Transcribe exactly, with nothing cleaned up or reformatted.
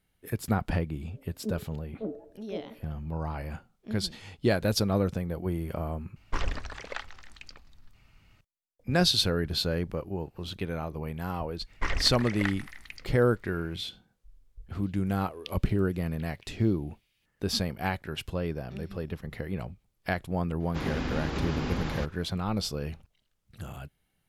it's not Peggy. It's definitely yeah, you know, Mariah. Because, mm-hmm. yeah, that's another thing that we, um, necessary to say, but we'll, we'll just get it out of the way now, is some of the characters who do not appear again in Act Two, the same actors play them. Mm-hmm. They play different characters. You know, Act One, they're one character. Act Two, they're different characters. And honestly, uh,